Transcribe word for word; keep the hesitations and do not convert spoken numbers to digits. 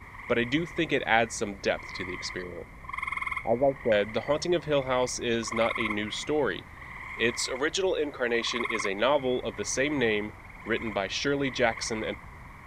but I do think it adds some depth to the experience. As I said, The Haunting of Hill House is not a new story. Its original incarnation is a novel of the same name, written by Shirley Jackson and